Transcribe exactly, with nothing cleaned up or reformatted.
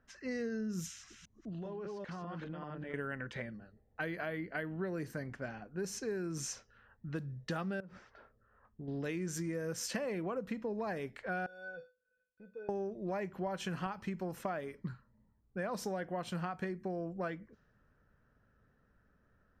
is lowest, lowest common denominator entertainment. I, I, I really think that. This is the dumbest, laziest, hey, what do people like? Uh, people like watching hot people fight. They also like watching hot people, like,